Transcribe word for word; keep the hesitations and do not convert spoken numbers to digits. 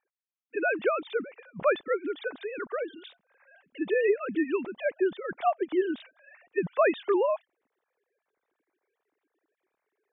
And I'm John Cermak, Vice President of Sensei Enterprises. Today on Digital Detectives, our topic is advice for law.